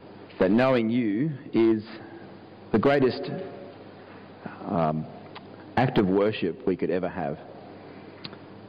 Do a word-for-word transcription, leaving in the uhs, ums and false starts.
that knowing you is the greatest um, act of worship we could ever have.